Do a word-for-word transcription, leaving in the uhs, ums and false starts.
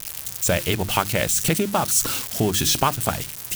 在 Apple Podcast、K K B O X 或是 Spotify